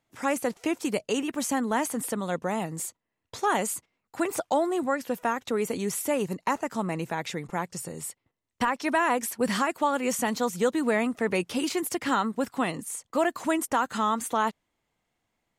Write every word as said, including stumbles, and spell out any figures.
Priced at fifty to eighty percent less than similar brands. Plus, Quince only works with factories that use safe and ethical manufacturing practices. Pack your bags with high-quality essentials you'll be wearing for vacations to come with Quince. Go to quince dot com slash